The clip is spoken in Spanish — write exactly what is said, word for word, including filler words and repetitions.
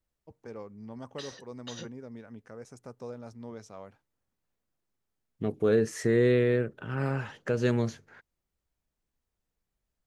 pero no me acuerdo por dónde hemos venido. Mira, mi cabeza está toda en las nubes ahora. No puede ser. Ah, ¿qué hacemos?